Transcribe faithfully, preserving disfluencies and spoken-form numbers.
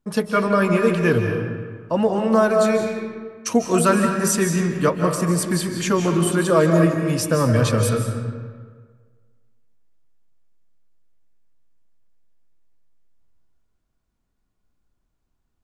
tekrardan aynı yere giderim. Ama onun harici çok özellikle sevdiğim, yapmak istediğim spesifik bir şey olmadığı sürece aynı yere gitmeyi istemem ya şahsen.